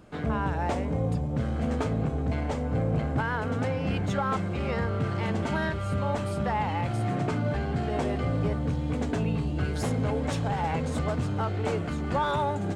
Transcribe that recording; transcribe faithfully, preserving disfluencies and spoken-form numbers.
I may drop in and plant smokestacks, living it leaves no tracks. What's ugly is wrong,